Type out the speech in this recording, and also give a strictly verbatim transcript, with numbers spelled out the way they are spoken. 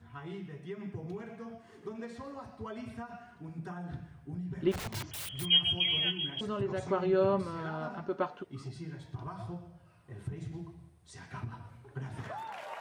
Raíz de tiempo muerto, donde solo actualiza un tal universo. Y una foto de una dans les aquariums, euh, un peu partout. Y si sigues para abajo, el Facebook se acaba. Gracias.